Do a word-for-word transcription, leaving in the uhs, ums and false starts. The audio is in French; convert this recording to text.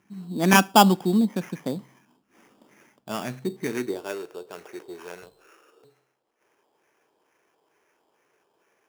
Il n'y en a pas beaucoup, mais ça se fait. Alors, est-ce que tu avais des rêves, toi, quand tu étais jeune?